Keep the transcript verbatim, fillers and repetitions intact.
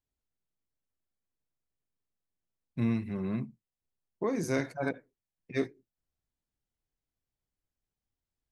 Uhum. Pois é, cara. Eu